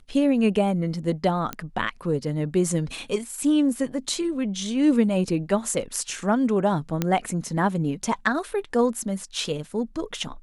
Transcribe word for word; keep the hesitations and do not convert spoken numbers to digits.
Peering again into the dark backward and abysm, it seems that the two rejuvenated gossips trundled up on Lexington Avenue to Alfred Goldsmith's cheerful bookshop.